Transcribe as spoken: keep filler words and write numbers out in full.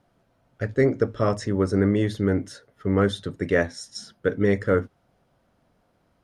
I think the party was an amusement for most of the guests, but Mirko